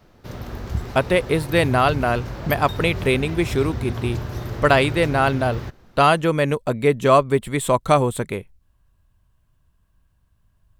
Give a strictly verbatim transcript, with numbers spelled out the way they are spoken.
ਅਤੇ ਇਸ ਦੇ ਨਾਲ ਨਾਲ ਮੈਂ ਆਪਣੀ ਟ੍ਰੇਨਿੰਗ ਵੀ ਸ਼ੁਰੂ ਕੀਤੀ ਪੜ੍ਹਾਈ ਦੇ ਨਾਲ ਨਾਲ ਤਾਂ ਜੋ ਮੈਨੂੰ ਅੱਗੇ ਜੌਬ ਵਿੱਚ ਵੀ ਸੌਖਾ ਹੋ ਸਕੇ।